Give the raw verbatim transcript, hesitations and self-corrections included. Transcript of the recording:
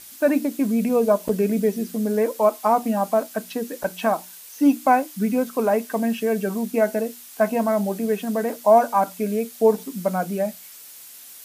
इस तरीके की वीडियोस आपको डेली बेसिस पे मिले और आप यहाँ पर अच्छे से अच्छा सीख पाए। वीडियोस को लाइक कमेंट शेयर जरूर किया करें ताकि हमारा मोटिवेशन बढ़े और आपके लिए कोर्स बना दिया है।